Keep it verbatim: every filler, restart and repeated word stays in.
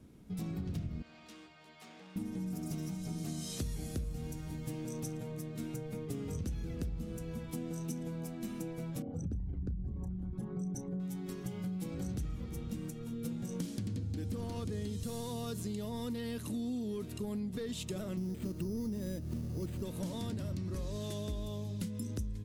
تازیان خورد کن بشکن ستون استخوانم را